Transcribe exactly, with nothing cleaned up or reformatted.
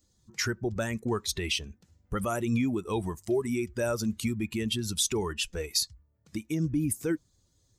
Triple Bank Workstation, providing you with over forty-eight thousand cubic inches of storage space. The M B thirteen